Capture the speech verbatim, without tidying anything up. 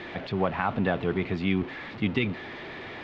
to what happened out there, because you you dig